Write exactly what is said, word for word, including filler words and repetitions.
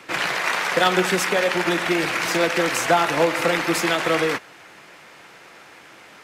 K nám do České republiky přiletěl vzdát hold Franku Sinatrovi.